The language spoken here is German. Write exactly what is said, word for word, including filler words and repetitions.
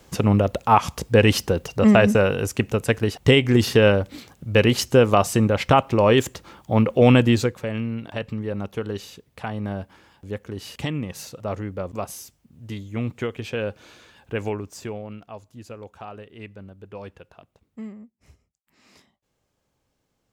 neunzehnhundertacht berichtet. Das mhm. heißt, es gibt tatsächlich tägliche Berichte, was in der Stadt läuft. Und ohne diese Quellen hätten wir natürlich keine wirklich Kenntnis darüber, was die jungtürkische Revolution auf dieser lokalen Ebene bedeutet hat. Mhm.